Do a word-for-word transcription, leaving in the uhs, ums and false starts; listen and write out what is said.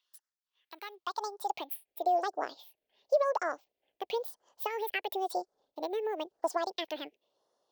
and then beckoning to the prince to do likewise. He rode off. The prince saw his opportunity, and in a moment was riding after him.